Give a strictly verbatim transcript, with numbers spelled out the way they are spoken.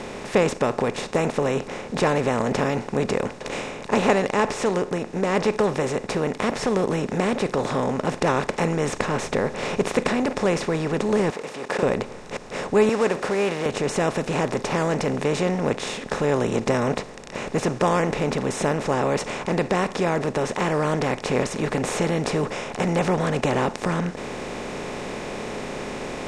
Facebook, which thankfully, Johnny Valentine, we do. I had an absolutely magical visit to an absolutely magical home of Doc and Miz Custer. It's the kind of place where you would live if you could, where you would have created it yourself if you had the talent and vision, which clearly you don't. There's a barn painted with sunflowers and a backyard with those Adirondack chairs that you can sit into and never want to get up from.